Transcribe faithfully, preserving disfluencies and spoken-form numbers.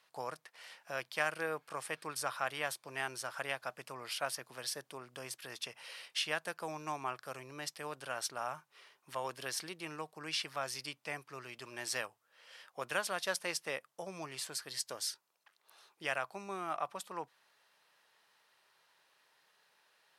scurt. Chiar profetul Zaharia spunea în Zaharia capitolul șase cu versetul doisprezece: și iată că un om al cărui nume este Odrasla va odrăsli din locul lui și va zidi templul lui Dumnezeu. Odrasla aceasta este omul Iisus Hristos. Iar acum apostolul